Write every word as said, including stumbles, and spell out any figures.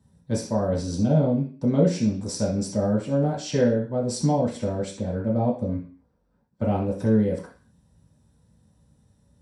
As far as is known, the motion of the seven stars are not shared by the smaller stars scattered about them. But on the theory of